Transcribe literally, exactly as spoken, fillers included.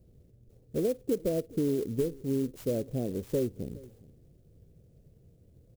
Well, let's get back to this week's uh, conversation.